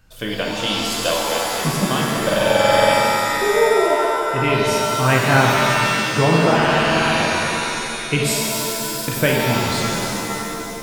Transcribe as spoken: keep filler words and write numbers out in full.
Food and cheese delegate. It's my It is. I have gone back. It's fake news.